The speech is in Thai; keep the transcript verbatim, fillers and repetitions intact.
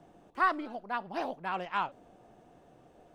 ถ้ามีหกดาวผมให้หกดาวเลยอ้าว